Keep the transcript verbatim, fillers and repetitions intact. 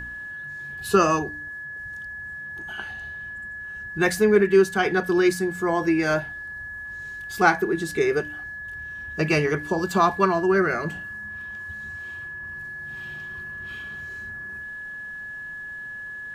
So the next thing we're going to do is tighten up the lacing for all the uh, slack that we just gave it. Again, you're going to pull the top one all the way around.